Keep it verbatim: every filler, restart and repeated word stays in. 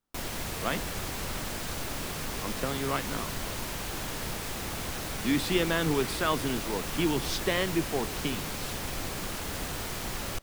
Right? I'm telling you right now. Do you see a man who excels in his work? He will stand before kings.